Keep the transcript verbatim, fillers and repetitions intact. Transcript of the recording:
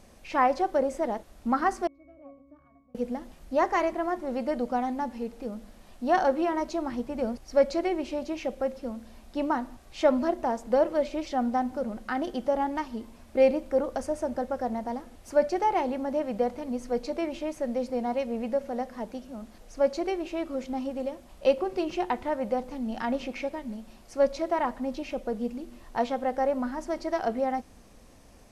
शाळेच्या परिसरात महास्वच्छता रॅलीचा आनंद घेतला। या कार्यक्रमात विविध दुकानांना भेट देऊन या अभियानाची माहिती देऊन स्वच्छतेविषयीची शपथ घेऊन किमान शंभर तास दरवर्षी श्रमदान करून आणि इतरांनाही प्रेरित करू असा संकल्प करण्यात आला। स्वच्छता रॅलीमध्ये विद्यार्थ्यांनी स्वच्छतेविषयी संदेश देणारे विविध फलक हाती घेऊन स्वच्छतेविषयी घोषणाही दिल्या। एकूण तीनशे अठरा विद्यार्थ्यांनी आणि शिक्षकांनी स्वच्छता राखण्याची शपथ घेतली। अशा प्रकारे महास्वच्छता अभियानाची